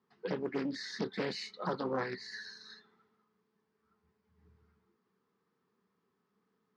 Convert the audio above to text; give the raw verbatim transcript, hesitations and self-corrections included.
Evidence suggests otherwise.